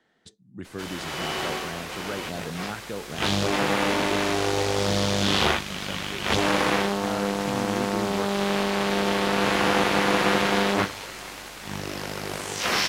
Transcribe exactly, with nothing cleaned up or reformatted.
refer to these as knockout rounds. So right now, the knockout round.